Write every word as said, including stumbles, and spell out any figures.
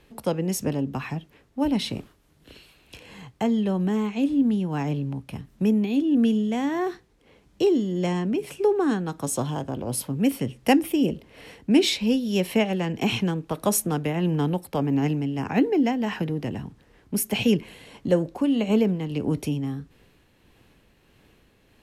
نقطة بالنسبة للبحر ولا شيء. قال له ما علمي وعلمك من علم الله إلا مثل ما نقص هذا العصفور. مثل تمثيل، مش هي فعلا إحنا انتقصنا بعلمنا نقطة من علم الله. علم الله لا حدود له، مستحيل. لو كل علمنا اللي أوتينا